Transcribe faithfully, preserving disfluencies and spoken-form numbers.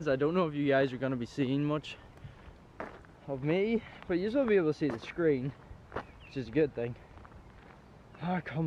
I don't know if you guys are going to be seeing much of me, but you'll be able to see the screen, which is a good thing. Oh, come